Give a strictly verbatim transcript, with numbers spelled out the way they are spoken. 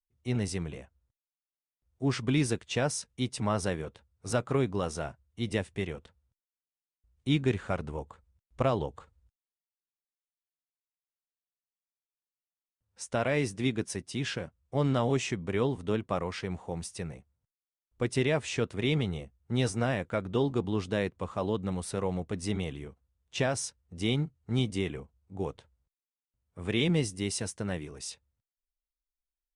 и на земле. Уж близок час, и тьма зовет, закрой глаза, идя вперед. Игорь Хардвок. Пролог. Стараясь двигаться тише, он на ощупь брел вдоль поросшей мхом стены. Потеряв счет времени, не зная, как долго блуждает по холодному сырому подземелью, час, день, неделю, год. Время здесь остановилось.